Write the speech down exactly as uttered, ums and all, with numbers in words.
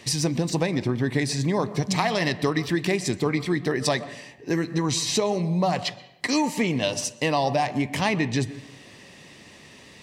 cases in Pennsylvania, thirty-three cases in New York. Thailand had thirty-three cases, thirty-three, thirty. It's like there, there was so much goofiness in all that. You kind of just